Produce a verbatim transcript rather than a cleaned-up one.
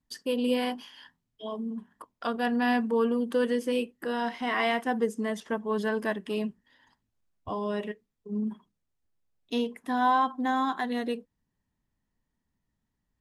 उसके लिए अम, अगर मैं बोलूँ तो जैसे एक है आया था बिजनेस प्रपोजल करके। और अम, एक था अपना, अरे अरे